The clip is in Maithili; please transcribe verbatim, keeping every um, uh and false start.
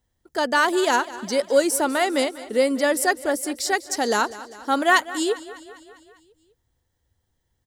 कदाहिया जे ओहि समयमे रेंजर्सक प्रशिक्षक छलाह, हमरा ई